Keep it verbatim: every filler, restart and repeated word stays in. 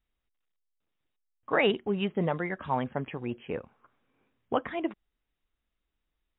Great, we'll use the number you're calling from to reach you. What kind of